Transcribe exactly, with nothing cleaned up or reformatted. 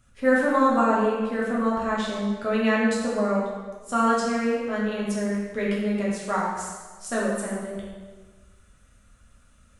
Pure from all body, pure from all passion, going out into the world, solitary, unanswered, breaking against rocks, so it sounded.